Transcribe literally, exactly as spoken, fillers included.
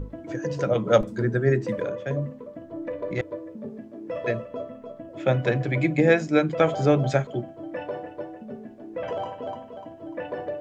في حته الابجريدابيلتي بقى، فاهم يعني؟ فانت انت بتجيب جهاز لا انت تعرف تزود مساحته